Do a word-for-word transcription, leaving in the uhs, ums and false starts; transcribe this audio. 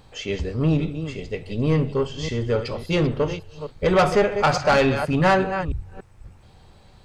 si es de mil, si es de quinientos, si es de ochocientos, él va a hacer hasta el final